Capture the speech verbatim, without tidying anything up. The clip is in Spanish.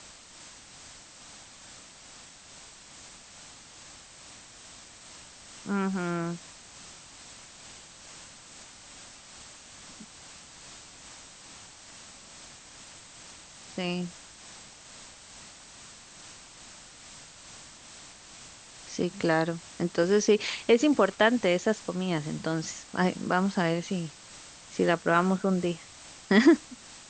Ujú. Sí, sí, claro. Entonces sí, es importante esas comidas, entonces. Ay, vamos a ver si, si la probamos un día.